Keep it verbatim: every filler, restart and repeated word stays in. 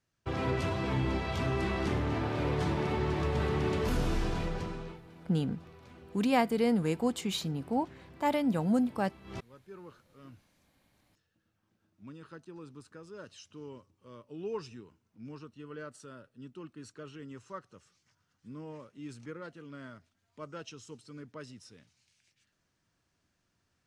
님, 우리 아들은 외고 출신이고 딸은 영문과. Во-первых, мне хотелось бы сказать, что ложью может являться не только искажение фактов, но и избирательная подача собственной позиции.